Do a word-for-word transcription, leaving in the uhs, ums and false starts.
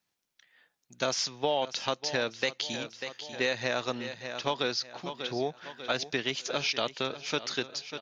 Das Wort hat Herr Vecchi, der Herrn Torres Couto als Berichterstatter vertritt.